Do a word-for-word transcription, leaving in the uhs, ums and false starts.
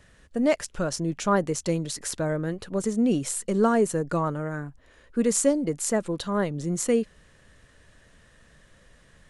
The next person who tried this dangerous experiment was his niece, Eliza Garner, who descended several times in safe